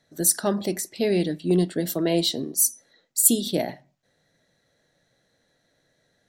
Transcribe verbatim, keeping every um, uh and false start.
this complex period of unit reformations, see here.